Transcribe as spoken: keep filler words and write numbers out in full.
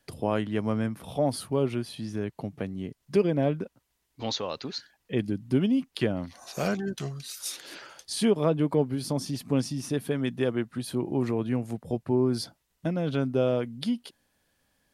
trois, il y a moi-même François, je suis accompagné de Reynald. Bonsoir à tous. Et de Dominique. Salut tous. Sur Radio Campus cent six point six F M et D A B plus, aujourd'hui on vous propose un agenda geek.